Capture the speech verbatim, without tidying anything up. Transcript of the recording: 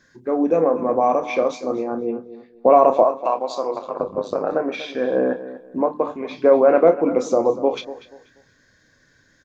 الجو ده ما ما بعرفش اصلا يعني، ولا اعرف اقطع بصل ولا اخرط بصل. انا مش المطبخ مش جوي، انا باكل بس ما بطبخش.